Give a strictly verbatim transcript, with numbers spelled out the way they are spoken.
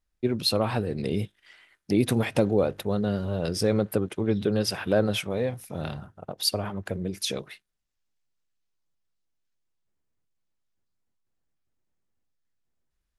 كتير بصراحة، لأن إيه، لقيته محتاج وقت، وأنا زي ما أنت بتقول الدنيا زحلانة شوية، فبصراحة ما كملتش أوي.